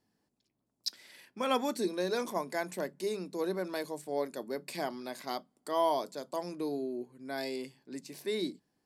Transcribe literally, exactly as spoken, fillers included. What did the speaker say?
เมื่อเราพูดถึงในเรื่องของการ tracking ตัวที่เป็นไมโครโฟนกับเว็บแคมนะครับก็จะต้องดูใน Regicy